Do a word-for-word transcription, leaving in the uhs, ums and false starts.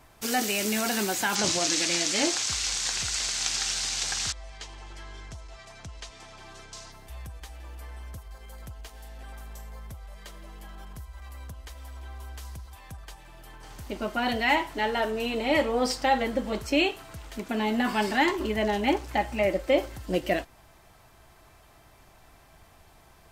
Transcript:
ஃபுல்லாக இந்த எண்ணெயோடு நம்ம சாப்பிட போகிறது கிடையாது. இப்போ பாருங்கள், நல்லா மீன் ரோஸ்ட்டாக வெந்து போச்சு. இப்போ நான் என்ன பண்ணுறேன், இதை நான் தட்டில் எடுத்து வைக்கிறேன்.